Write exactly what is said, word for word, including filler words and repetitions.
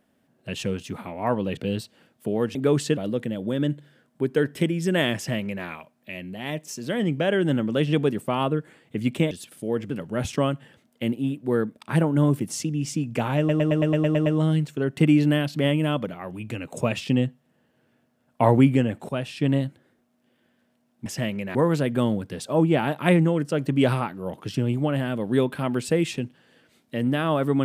That shows you how our relationship is forged and ghosted by looking at women with their titties and ass hanging out. And that's, is there anything better than a relationship with your father if you can't just forge at a restaurant and eat where, I don't know if it's C D C guidelines for their titties and ass hanging out, but are we going to question it? Are we going to question it? It's hanging out. Where was I going with this? Oh, yeah, I, I know what it's like to be a hot girl because, you know, you want to have a real conversation. And now everyone